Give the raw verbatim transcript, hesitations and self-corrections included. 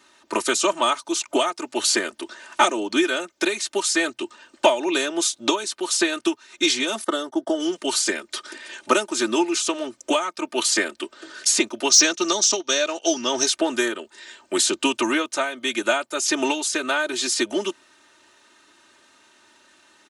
Professor Marcos, quatro por cento. Haroldo Irã, três por cento. Paulo Lemos, dois por cento. E Jean Franco, com um por cento. Brancos e nulos somam quatro por cento. cinco por cento não souberam ou não responderam. O Instituto Real Time Big Data simulou cenários de segundo